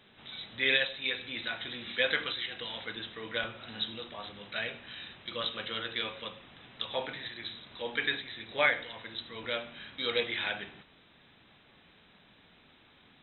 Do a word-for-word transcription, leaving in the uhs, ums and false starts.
D L S T S B is actually better positioned to offer this program at the soonest possible time, because majority of what the competencies competencies required to offer this program, we already have it.